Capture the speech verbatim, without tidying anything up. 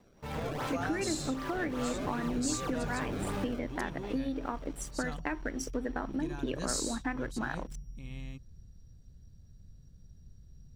The greatest authority on nuclear rights stated that the age of its first appearance was about ninety or one hundred miles.